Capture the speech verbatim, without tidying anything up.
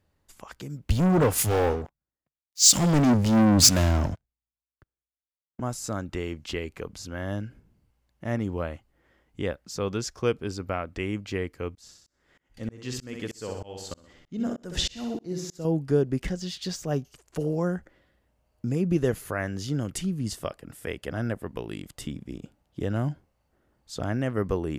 Fucking beautiful. So many views now. My son Dave Jacobs, man. Anyway, yeah, so this clip is about Dave Jacobs, and they just make it so wholesome. You know, the show is so good because it's just like four, maybe they're friends. You know, T V's fucking fake, and I never believe T V, you know? So I never believe